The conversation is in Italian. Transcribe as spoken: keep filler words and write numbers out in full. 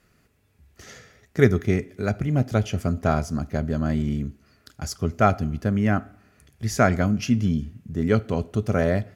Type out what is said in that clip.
Credo che la prima traccia fantasma che abbia mai ascoltato in vita mia risalga a un C D degli otto otto tre